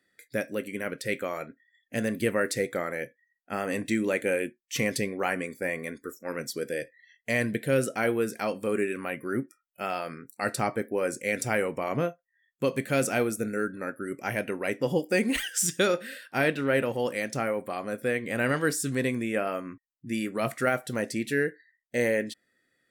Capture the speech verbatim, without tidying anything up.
that like you can have a take on, and then give our take on it, um, and do like a chanting rhyming thing and performance with it. And because I was outvoted in my group, um, our topic was anti-Obama. But because I was the nerd in our group, I had to write the whole thing. So I had to write a whole anti-Obama thing. And I remember submitting the um the rough draft to my teacher, and